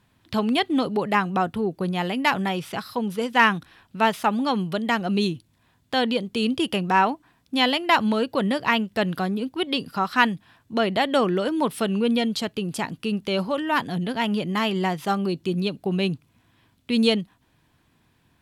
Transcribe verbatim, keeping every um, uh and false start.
thống nhất nội bộ đảng bảo thủ của nhà lãnh đạo này sẽ không dễ dàng và sóng ngầm vẫn đang âm ỉ. Tờ Điện Tín thì cảnh báo, nhà lãnh đạo mới của nước Anh cần có những quyết định khó khăn bởi đã đổ lỗi một phần nguyên nhân cho tình trạng kinh tế hỗn loạn ở nước Anh hiện nay là do người tiền nhiệm của mình. Tuy nhiên,